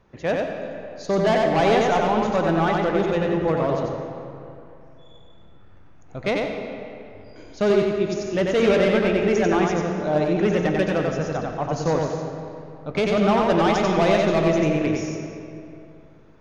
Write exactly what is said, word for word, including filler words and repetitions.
So that Y S accounts for the noise produced by the two port also. Okay. So if, if let's say you are able to increase the noise, uh, increase the temperature of the system, of the source. Okay. So now the noise from Y S will obviously increase.